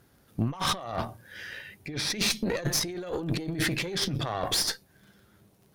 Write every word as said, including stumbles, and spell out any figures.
Macher, Geschichtenerzähler und Gamification-Papst.